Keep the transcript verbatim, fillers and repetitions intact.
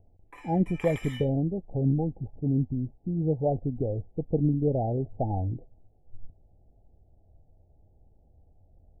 Anche qualche band con molti strumentisti usa qualche guest per migliorare il sound.